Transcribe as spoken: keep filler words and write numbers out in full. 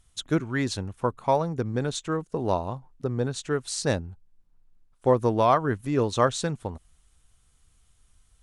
It's good reason for calling the minister of the law the minister of sin, for the law reveals our sinfulness.